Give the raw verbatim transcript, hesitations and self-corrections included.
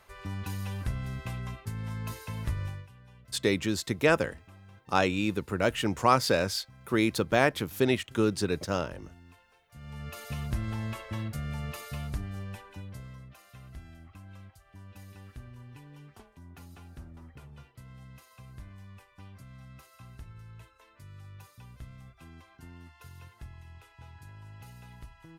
Stages together, that is the production process creates a batch of finished goods at a time.